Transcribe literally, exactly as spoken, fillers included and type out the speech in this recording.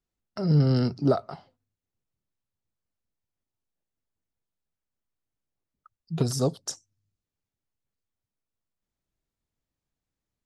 أمم، لا. بالظبط.